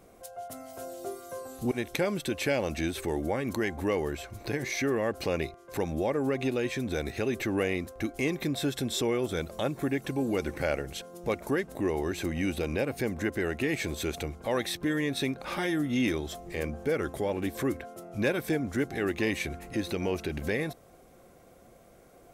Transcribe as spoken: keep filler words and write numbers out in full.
When it comes to challenges for wine grape growers, there sure are plenty. From water regulations and hilly terrain to inconsistent soils and unpredictable weather patterns. But grape growers who use a Netafim drip irrigation system are experiencing higher yields and better quality fruit. Netafim drip irrigation is the most advanced